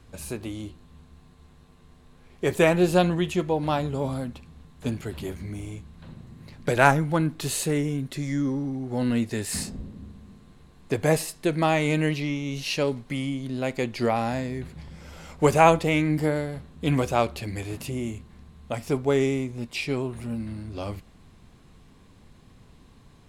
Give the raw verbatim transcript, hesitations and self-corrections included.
thee. If that is unreachable, my Lord, then forgive me. But I want to say to you only this. The best of my energies shall be like a drive, without anger and without timidity, like the way the children love